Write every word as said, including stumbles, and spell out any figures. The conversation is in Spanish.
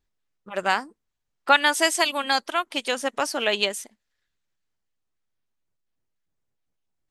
¿verdad? ¿Conoces algún otro que yo sepa solo hay ese?